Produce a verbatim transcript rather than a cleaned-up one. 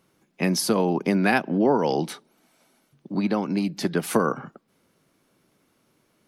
And so in that world, we don't need to defer.